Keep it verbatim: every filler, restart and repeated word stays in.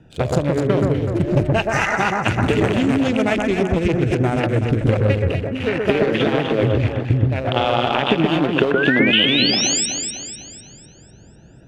I thought I was going. Usually when I see a police, it's not out of the Exactly. Uh, I think mine was Ghost in the Machine.